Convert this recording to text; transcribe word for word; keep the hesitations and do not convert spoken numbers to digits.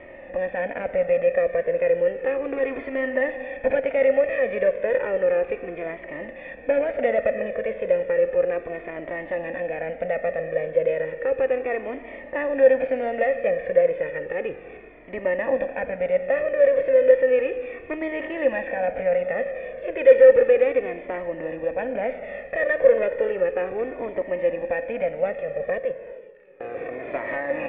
Pengesahan A P B D Kabupaten Karimun tahun dua ribu sembilan belas, Bupati Karimun Haji Doktor Aunur Rafiq menjelaskan bahwa sudah dapat mengikuti sidang paripurna pengesahan rancangan anggaran pendapatan belanja daerah Kabupaten Karimun tahun dua ribu sembilan belas yang sudah disahkan tadi, di mana untuk A P B D tahun dua ribu sembilan belas sendiri memiliki lima skala prioritas yang tidak jauh berbeda dengan tahun dua ribu delapan belas karena kurun waktu lima tahun untuk menjadi bupati dan wakil bupati. Pengesahan